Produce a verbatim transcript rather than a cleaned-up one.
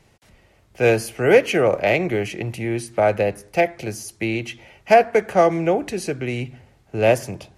The spiritual anguish induced by that tactless speech had become noticeably lessened.